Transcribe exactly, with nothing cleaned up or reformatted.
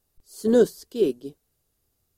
snuskig